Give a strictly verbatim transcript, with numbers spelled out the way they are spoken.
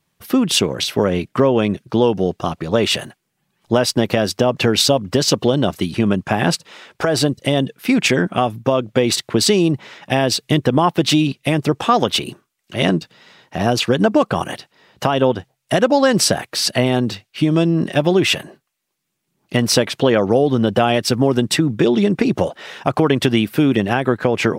food source for a growing global population. Lesnick has dubbed her subdiscipline of the human past, present, and future of bug-based cuisine as entomophagy anthropology, and has written a book on it, titled Edible Insects and Human Evolution. Insects play a role in the diets of more than two billion people, according to the Food and Agriculture